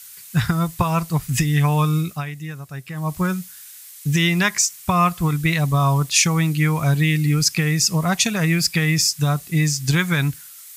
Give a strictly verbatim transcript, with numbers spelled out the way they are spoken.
part of the whole idea that I came up with. The next part will be about showing you a real use case, or actually a use case that is driven